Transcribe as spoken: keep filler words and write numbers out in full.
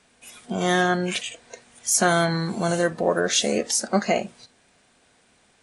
and some one of their border shapes. Okay.